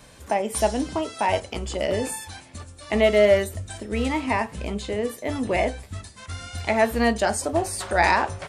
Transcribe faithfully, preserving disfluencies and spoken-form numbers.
by seven point five inches, and it is three and a half inches in width. It has an adjustable strap,